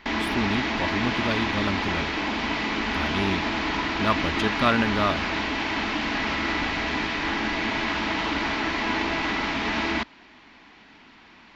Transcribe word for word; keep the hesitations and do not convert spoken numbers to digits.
వస్తువుని బహుమతిగా ఇవ్వాలనుకున్నాను, కానీ నా బడ్జెట్ కారణంగా